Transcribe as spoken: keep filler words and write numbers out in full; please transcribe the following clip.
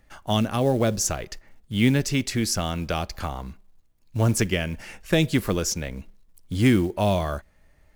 on our website, unity tucson dot com. Once again, thank you for listening. You are